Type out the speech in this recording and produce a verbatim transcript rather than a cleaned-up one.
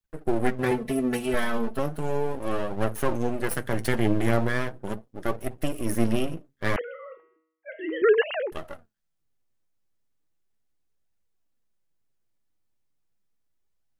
Covid nineteen नहीं आया होता तो वर्क फ्रॉम होम जैसा कल्चर इंडिया में बहुत मतलब इतनी इजीली पता।